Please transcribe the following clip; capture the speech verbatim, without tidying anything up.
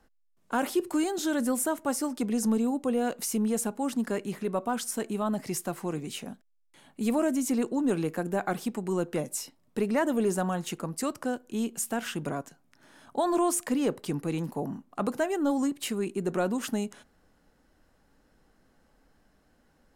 Архип Куинджи родился в поселке близ Мариуполя в семье сапожника и хлебопашца Ивана Христофоровича. Его родители умерли, когда Архипу было пять. Приглядывали за мальчиком тетка и старший брат. Он рос крепким пареньком, обыкновенно улыбчивый и добродушный,